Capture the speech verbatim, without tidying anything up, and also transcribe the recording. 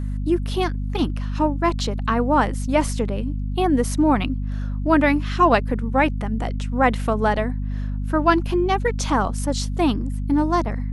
You can't think how wretched I was yesterday and this morning, wondering how I could write them that dreadful letter, for one can never tell such things in a letter.